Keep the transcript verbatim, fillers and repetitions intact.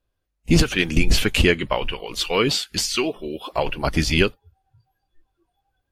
Dieser für den Linksverkehr gebaute Rolls-Royce ist so hoch automatisiert,